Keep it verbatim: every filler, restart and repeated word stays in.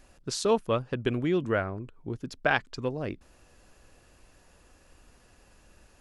The sofa had been wheeled round with its back to the light.